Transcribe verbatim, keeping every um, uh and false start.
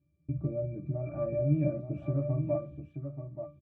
كنا بنتمرقع يعني، يعني خشنا في أربع.